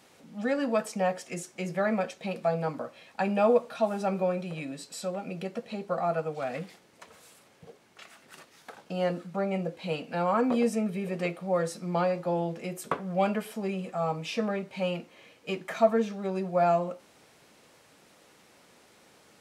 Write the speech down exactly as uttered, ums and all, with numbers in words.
really what's next is, is very much paint by number. I know what colors I'm going to use, so let me get the paper out of the way and bring in the paint. Now I'm using Viva Decor's Maya Gold. It's wonderfully um, shimmery paint. It covers really well.